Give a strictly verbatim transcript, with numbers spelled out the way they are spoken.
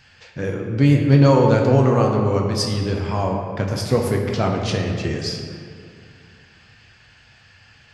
Uh, we, we know that all around the world we see the, how catastrophic climate change is.